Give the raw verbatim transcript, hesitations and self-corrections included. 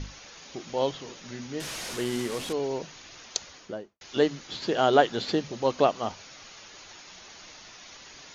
football, so we miss. We also like like, uh, like the same football club lah.